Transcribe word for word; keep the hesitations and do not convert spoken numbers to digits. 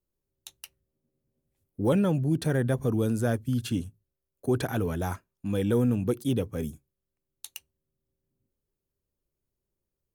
Wannan butar dafa ruwan zafi ce ko ta alwala mai launin baƙi da fari.